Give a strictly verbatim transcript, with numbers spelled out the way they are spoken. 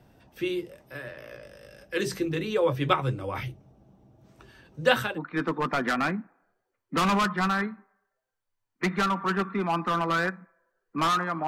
في الإسكندرية وفي بعض النواحي. دخل কৃতজ্ঞতা জানাই ধন্যবাদ জানাই বিজ্ঞান ও প্রযুক্তি মন্ত্রণালয়ের মাননীয়